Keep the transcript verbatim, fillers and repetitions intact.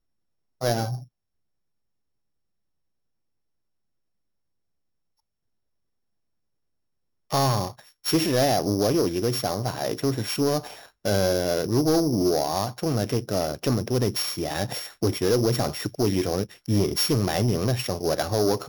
对啊，啊，其实哎，我有一个想法哎，就是说，呃，如果我中了这个这么多的钱，我觉得我想去过一种隐姓埋名的生活，然后我可